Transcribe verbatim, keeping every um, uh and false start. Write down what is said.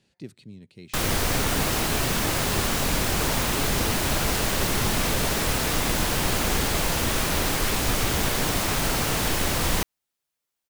effective communication.